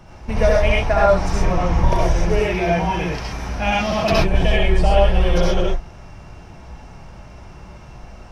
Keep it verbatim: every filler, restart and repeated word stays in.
We got eight thousand two hundred points, really low mileage. Um, I'm not going to show you inside.